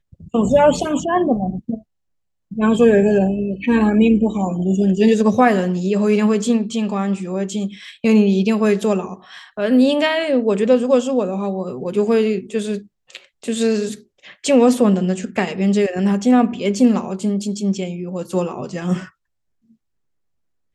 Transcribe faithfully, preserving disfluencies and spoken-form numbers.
总是要向善的嘛。比方说有一个人，你看他命不好，你就说你这就是个坏人，你以后一定会进进公安局或者进，因为你一定会坐牢。呃，你应该，我觉得如果是我的话，我我就会就是就是尽我所能的去改变这个人，他尽量别进牢、进进进监狱或者坐牢这样。